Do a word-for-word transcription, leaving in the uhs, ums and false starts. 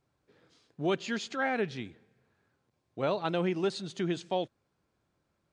What's your strategy? Well, I know he listens to his faulty